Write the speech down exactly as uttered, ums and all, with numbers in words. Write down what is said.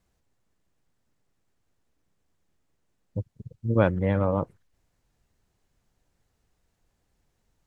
แบบเนี้ยแบบว่า